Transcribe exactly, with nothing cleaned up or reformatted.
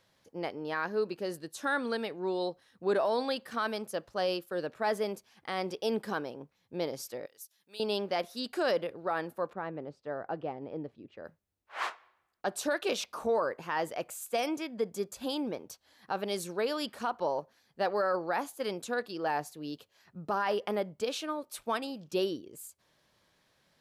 Netanyahu, because the term limit rule would only come into play for the present and incoming ministers, meaning that he could run for prime minister again in the future. A Turkish court has extended the detainment of an Israeli couple that were arrested in Turkey last week by an additional twenty days.